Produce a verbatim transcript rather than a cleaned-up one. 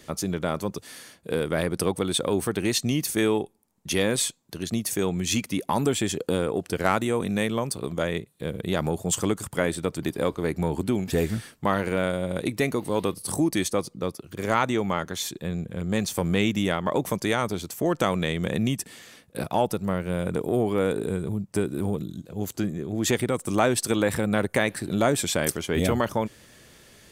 Dat is inderdaad, want uh, wij hebben het er ook wel eens over. Er is niet veel jazz, er is niet veel muziek die anders is uh, op de radio in Nederland. Wij uh, ja, mogen ons gelukkig prijzen dat we dit elke week mogen doen. Zeker. Maar uh, ik denk ook wel dat het goed is dat, dat radiomakers en uh, mensen van media, maar ook van theaters het voortouw nemen en niet uh, altijd maar uh, de oren, uh, de, de, of de, hoe zeg je dat, de luisteren leggen naar de kijk- en luistercijfers, weet ja. je wel. Maar gewoon